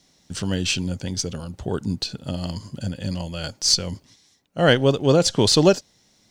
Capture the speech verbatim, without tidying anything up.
information and things that are important, um, and, and all that. So, all right. Well, well, that's cool. So let's,